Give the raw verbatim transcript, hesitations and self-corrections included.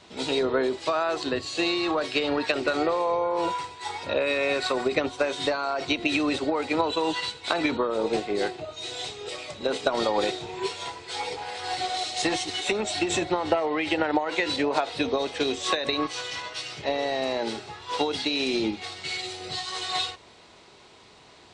Here very fast. Let's see what game we can download. Uh, so we can test the G P U is working also. Angry Bird over here. Let's download it. Since, since this is not the original market, you have to go to settings and put the